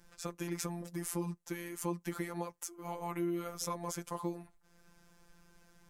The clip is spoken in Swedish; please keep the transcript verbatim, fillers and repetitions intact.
Så att det är liksom, det är fullt, fullt i schemat. Har du samma situation?